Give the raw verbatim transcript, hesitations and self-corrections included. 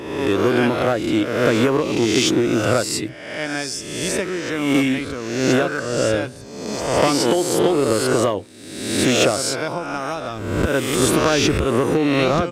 до демократії та євроатлантичної інтеграції. І, як пан Столтенберг сказав в свій час, виступаючи перед Верховною Радою,